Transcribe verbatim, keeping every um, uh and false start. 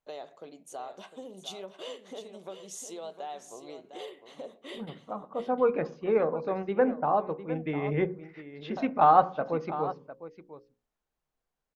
Sei alcolizzata nel giro di pochissimo tempo, quindi No, cosa vuoi che sia? Io lo sono diventato, quindi ci si passa, poi si può